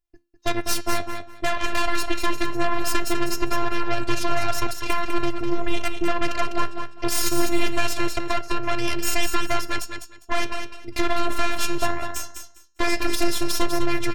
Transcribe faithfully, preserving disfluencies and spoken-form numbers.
Conversations from several major